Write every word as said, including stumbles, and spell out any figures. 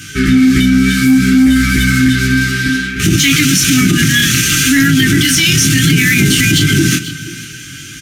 Jacob was born with a rare liver disease, biliary atresia.